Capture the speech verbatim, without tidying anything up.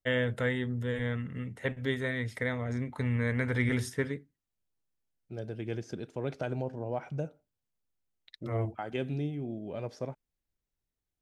آه طيب، آه تحب ايه تاني الكريم عبد العزيز؟ ممكن نادي الرجال السري. نادي الرجال السري اتفرجت عليه مرة واحدة اه. وعجبني، وانا بصراحة